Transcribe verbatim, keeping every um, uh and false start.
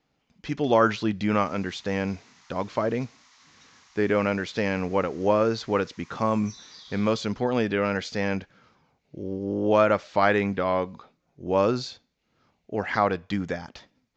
people largely do not understand dogfighting. They don't understand what it was, what it's become, and most importantly, they don't understand what a fighting dog was or how to do that.